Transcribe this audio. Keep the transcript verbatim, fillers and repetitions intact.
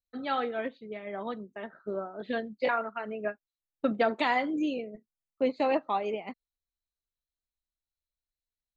尿一段时间，然后你再喝，说这样的话那个会比较干净，会稍微好一点。